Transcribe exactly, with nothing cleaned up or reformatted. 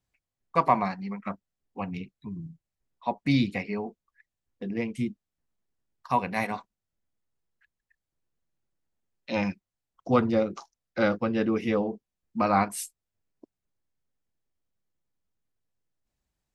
ก็ประมาณนี้มั้งครับวันนี้อืมฮอปปี้กับเฮลเป็นเรื่องที่เข้ากันได้เนาะเออควรจะเออควรจะดูเฮลบาลานซ์